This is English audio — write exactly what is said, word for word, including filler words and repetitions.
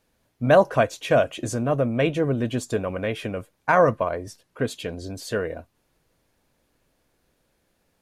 Melkite Church is another major religious denomination of Arabized Christians in Syria.